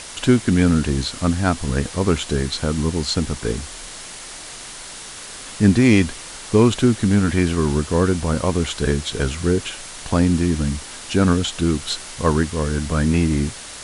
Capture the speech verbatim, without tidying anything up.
Two communities, unhappily, other states had little sympathy. Indeed, those two communities were regarded by other states as rich, plain-dealing, generous dupes are regarded by needy,